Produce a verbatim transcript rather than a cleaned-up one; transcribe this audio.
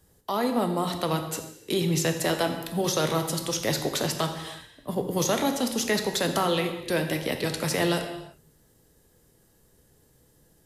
Aivan mahtavat ihmiset sieltä Husson ratsastuskeskuksesta, Husson ratsastuskeskuksen tallityöntekijät, jotka siellä